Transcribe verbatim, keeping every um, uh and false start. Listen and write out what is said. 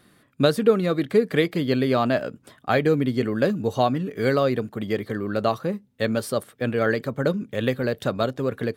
மசிடோனியாவிற்கு கிரேக்க எல்லையான ஐடோமினியில் உள்ள முகாமில் ஏழாயிரம் குடியேறிகள் உள்ளதாக எம் எஸ் எஃப் என்று அழைக்கப்படும் எல்லைகளற்ற மருத்துவர்களுக்கு